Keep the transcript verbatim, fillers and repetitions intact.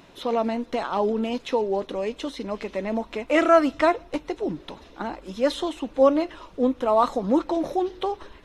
solamente a un hecho u otro hecho, sino que tenemos que erradicar este punto, ¿ah? Y eso supone un trabajo muy conjunto